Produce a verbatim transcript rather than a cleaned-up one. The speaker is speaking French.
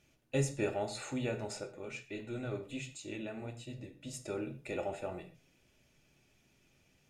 Espérance fouilla dans sa poche et donna au guichetier la moitié des pistoles qu'elle renfermait.